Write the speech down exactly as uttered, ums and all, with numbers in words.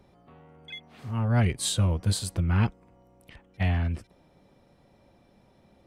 Alright, so this is the map. And